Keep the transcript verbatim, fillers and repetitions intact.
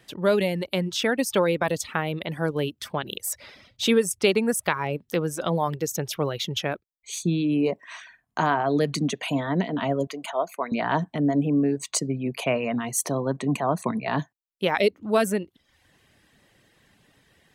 wrote in and shared a story about a time in her late twenties. She was dating this guy. It was a long-distance relationship. He uh, lived in Japan, and I lived in California. And then he moved to the U K, and I still lived in California. Yeah, it wasn't...